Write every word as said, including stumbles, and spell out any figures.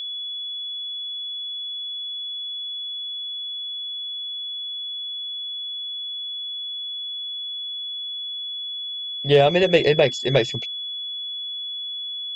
Yeah, I mean, it make, it makes it makes complete